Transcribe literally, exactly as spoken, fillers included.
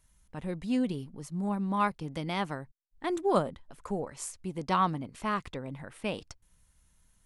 but her beauty was more marked than ever, and would, of course, be the dominant factor in her fate.